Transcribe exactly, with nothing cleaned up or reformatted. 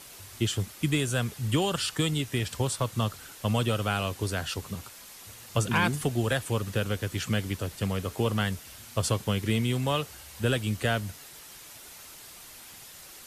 és idézem, gyors könnyítést hozhatnak a magyar vállalkozásoknak. Az mm. átfogó reformterveket is megvitatja majd a kormány a szakmai grémiummal, de leginkább